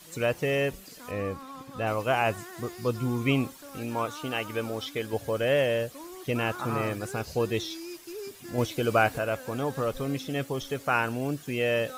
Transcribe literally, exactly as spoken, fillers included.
صورت در واقع از با دوربین این ماشین اگه به مشکل بخوره که نتونه مثلا خودش مشکل رو برطرف کنه، اپراتور میشینه پشت فرمون توی